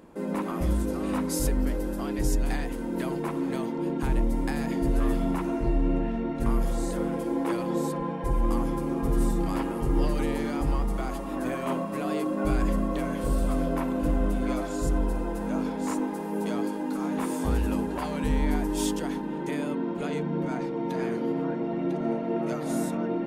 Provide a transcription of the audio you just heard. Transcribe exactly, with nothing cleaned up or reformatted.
Uh, sipping on this act, don't know how to act. Uh, uh, uh, my loaded on my back, it'll blow you back. Yeah, uh, yeah, yeah, yeah. My loaded at the strap, it'll blow you back. Damn.